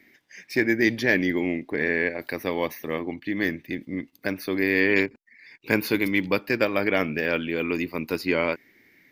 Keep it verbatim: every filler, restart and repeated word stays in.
Siete dei geni comunque a casa vostra, complimenti. M- Penso che, penso che mi battete alla grande a livello di fantasia.